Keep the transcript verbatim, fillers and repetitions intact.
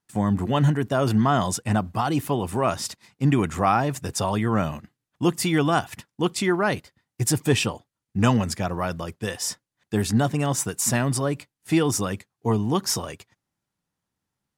formed one hundred thousand miles and a body full of rust into a drive that's all your own. Look to your left. Look to your right. It's official. No one's got a ride like this. There's nothing else that sounds like, feels like, or looks like